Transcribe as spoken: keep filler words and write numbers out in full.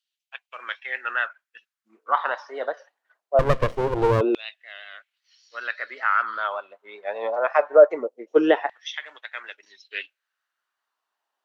اكبر مكان ان انا راحه نفسيه بس، ولا كشغل ولا ك ولا كبيئه عامه ولا ايه؟ يعني انا لحد دلوقتي م- كل ح... مفيش حاجه متكامله بالنسبه لي.